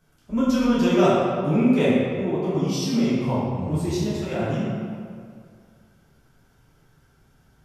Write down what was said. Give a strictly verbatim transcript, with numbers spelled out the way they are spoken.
한 번쯤은 저희가 농계, 또 어떤 뭐 이슈 메이커로서의 시행 처리 아닌